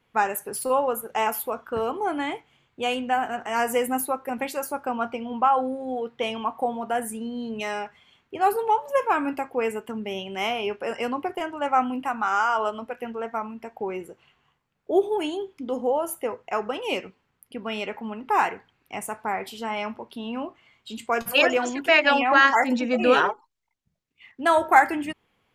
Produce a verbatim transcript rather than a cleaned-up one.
várias pessoas, é a sua cama, né? E ainda, às vezes, na sua, na frente da sua cama tem um baú, tem uma cômodazinha. E nós não vamos levar muita coisa também, né? Eu, eu não pretendo levar muita mala, não pretendo levar muita coisa. O ruim do hostel é o banheiro, que o banheiro é comunitário. Essa parte já é um pouquinho... A gente pode escolher um... Se pegar um quarto individual? Não, o quarto individual